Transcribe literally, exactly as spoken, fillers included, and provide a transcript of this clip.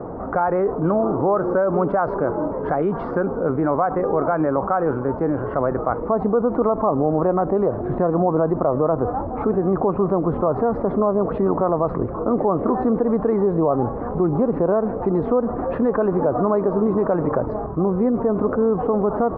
care nu vor să muncească. Și aici sunt vinovate organele locale, județene și așa mai departe. Face bătături la palmă, omul vrea în atelier, să șteargă mobila de praf, doar atât. Și uite, ne consultăm cu situația asta și nu avem cu cine lucra la Vaslui. În construcție îmi trebuie treizeci de oameni, dulgheri, ferari, finisori și necalificați. Nu mai găsim nici necalificați. Nu vin pentru că s-au învățat